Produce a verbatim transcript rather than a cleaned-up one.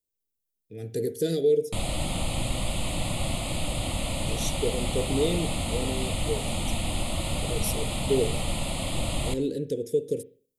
ما انت جبتها برضه. مش كده، انت اتنين وانا واحد. خلاص دور. هل انت بتفكر